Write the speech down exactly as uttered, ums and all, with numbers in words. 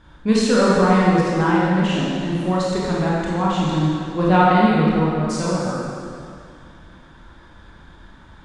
Mister O'Brien was denied admission and forced to come back to Washington without any report whatsoever.